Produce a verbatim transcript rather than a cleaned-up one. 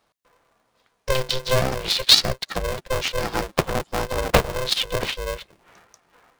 L'éditeur lui succède comme époux général pour la guerre de l'Indépendance du Dauphiné.